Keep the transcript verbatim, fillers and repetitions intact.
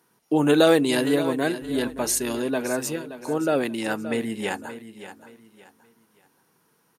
Une la avenida Diagonal y el Paseo de la Gracia con la avenida Meridiana.